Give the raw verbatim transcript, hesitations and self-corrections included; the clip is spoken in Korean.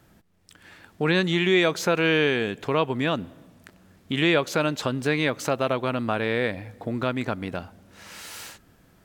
우리는 인류의 역사를 돌아보면 인류의 역사는 전쟁의 역사다라고 하는 말에 공감이 갑니다.